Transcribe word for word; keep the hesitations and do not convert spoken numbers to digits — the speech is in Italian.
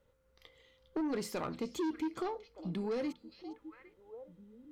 Un ristorante tipico, due